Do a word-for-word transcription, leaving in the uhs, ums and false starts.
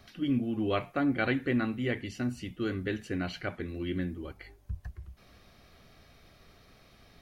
Testuinguru hartan garaipen handiak izan zituen beltzen askapen mugimenduak.